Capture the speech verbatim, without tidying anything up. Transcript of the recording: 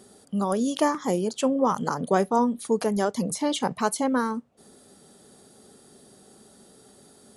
我依家喺中環蘭桂坊，附近有停車場泊車嗎